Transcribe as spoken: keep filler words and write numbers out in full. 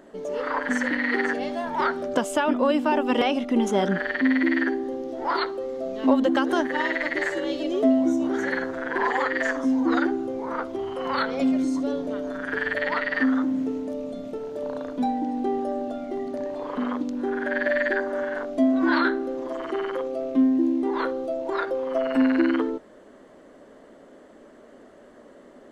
Dat zou een ooievaar of een reiger kunnen zijn. Of de katten. Reigers wel, maar...